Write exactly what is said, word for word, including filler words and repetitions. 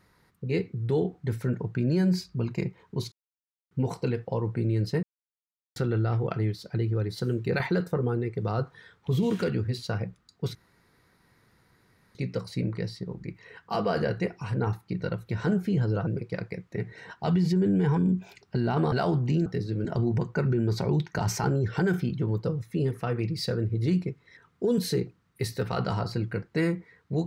ये दो different opinions, बल्कि उस मुख्तलिफ और ओपिनियंस हैं। सल्लल्लाहु अलैहि वसल्लम के रहलत फरमाने के बाद हुजूर का जो हिस्सा है उसकी तकसीम कैसे होगी। अब आ जाते हैं अहनाफ की तरफ कि हनफी हज़रात में क्या कहते हैं। अब इस ज़मीन में हम अल्लामा अलाउद्दीन ज़मीन अबू बकर बिन मसऊद कासानी हनफी जो मुतवफ़ी हैं पाँच सौ सत्तासी हिजरी के, उनसे इस्तिफ़ादा हासिल करते हैं। वो